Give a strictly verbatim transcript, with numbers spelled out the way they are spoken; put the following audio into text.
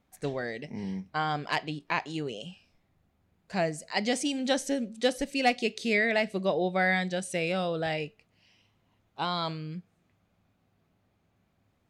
the word, mm. um, at the at U A. Cause I just even just to just to feel like you care, like we go over and just say, oh, like, um,